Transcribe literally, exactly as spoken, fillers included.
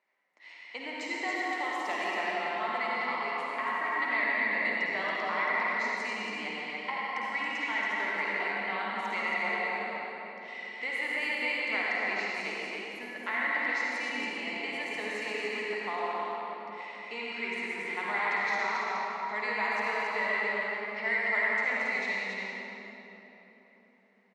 In the two thousand twelve study done by Muhammad and colleagues, African American women developed iron deficiency anemia at three times the rate of non-Hispanic white women. This is a big threat to patient safety, since iron deficiency anemia is associated with the following: increases in hemorrhagic shock, cardiovascular failure, pericardial transfusion,